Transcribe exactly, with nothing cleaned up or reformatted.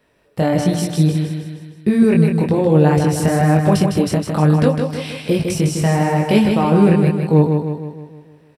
siiski üürniku poole siis positiivselt kaldub, ehk siis kehva üürniku